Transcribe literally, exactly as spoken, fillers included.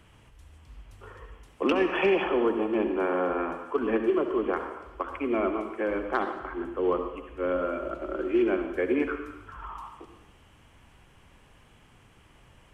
والله صحيح، هو جمال كل هذه ما توجع. بقينا ممكن تعرف احنا توا كيف جينا للتاريخ